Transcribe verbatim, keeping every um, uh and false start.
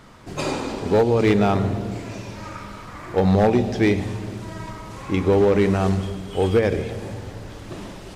govori nam o molitvi i govori nam o veri.